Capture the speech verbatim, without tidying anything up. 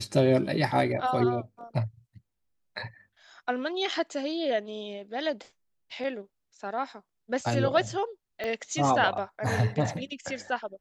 اشتغل أي حاجة خيّاط. آه. ألمانيا حتى هي يعني بلد حلو صراحة، بس أيوه، أيوه. لغتهم آآ كتير صعبة. صعبة، أنا اللي بتجيني كتير صعبة.